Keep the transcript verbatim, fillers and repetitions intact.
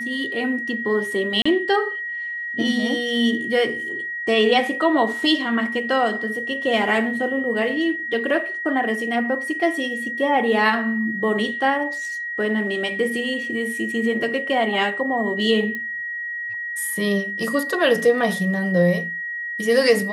sí, en tipo cemento Ujú. y yo te diría así como fija más que todo, entonces que quedara en un solo lugar y yo creo que con la resina epóxica sí, sí quedarían bonitas, bueno, en mi mente sí, sí, sí, sí siento que quedaría como bien. Sí, y justo me lo estoy imaginando, ¿eh? Y siento que es